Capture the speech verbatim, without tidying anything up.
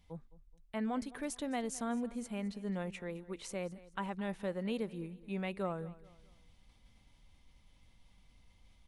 And Monte Cristo made a sign with his hand to the notary, which said, "I have no further need of you, you may go."